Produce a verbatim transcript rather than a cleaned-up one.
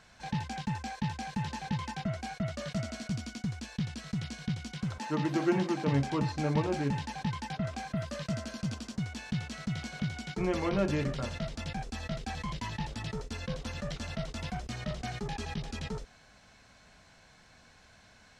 Jogo também, foda-se, não é mana dele. Não é mana dele, cara.